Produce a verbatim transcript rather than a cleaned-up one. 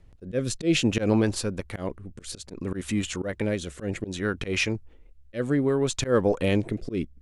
"The devastation, gentlemen," said the Count, who persistently refused to recognize the Frenchman's irritation. "Everywhere was terrible and complete.